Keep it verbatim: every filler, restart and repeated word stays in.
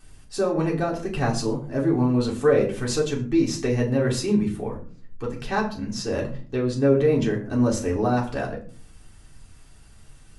So when it got to the castle, everyone was afraid, for such a beast they had never seen before. But the captain said there was no danger unless they laughed at it.